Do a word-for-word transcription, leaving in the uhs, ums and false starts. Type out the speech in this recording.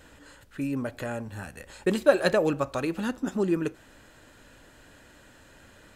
في مكان هذا. بالنسبة للأداء والبطارية فالهاتف محمول يملك